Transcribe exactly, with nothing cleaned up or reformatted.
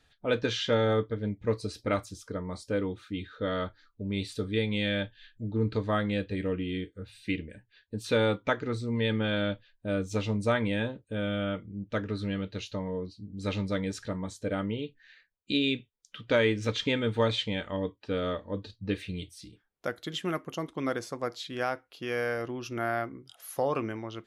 ale też e, pewien proces pracy Scrum Masterów, ich e, umiejscowienie, ugruntowanie tej roli w firmie. Więc e, tak rozumiemy e, zarządzanie, e, tak rozumiemy też to zarządzanie Scrum Masterami i tutaj zaczniemy właśnie od, e, od definicji. Tak, chcieliśmy na początku narysować, jakie różne formy może